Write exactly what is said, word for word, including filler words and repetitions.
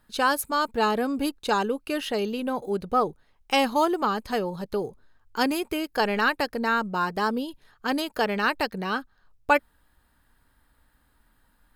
પચાસમાં પ્રારંભિક ચાલુક્ય શૈલીનો ઉદ્ભવ ઐહોલમાં થયો હતો અને તે કર્ણાટકના બાદામી અને કર્ણાટકના પટ્ટદકલમાં વિકસિત થયો હતો.